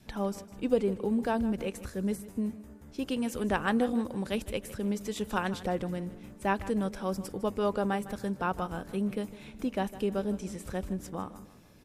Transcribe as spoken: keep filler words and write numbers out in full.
über den Umgang mit Extremisten. Hier ging es unter anderem um rechtsextremistische Veranstaltungen, sagte Nordhausens Oberbürgermeisterin Barbara Rinke, die Gastgeberin dieses Treffens war.